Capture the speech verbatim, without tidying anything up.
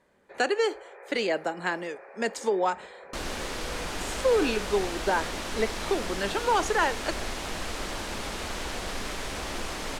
Startade vi fredagen här nu med två fullgoda lektioner som var sådär...